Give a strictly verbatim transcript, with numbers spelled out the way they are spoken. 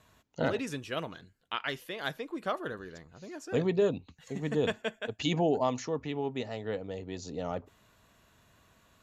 Yeah. Ladies and gentlemen, I think I think we covered everything. I think that's it. I think we did. I think we did. The people, I'm sure people will be angry at me because, you know, I